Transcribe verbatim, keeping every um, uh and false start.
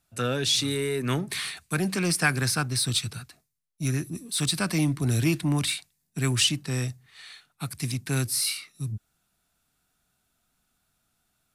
și, nu? Părintele este agresat de societate. Societatea impune ritmuri reușite, activități,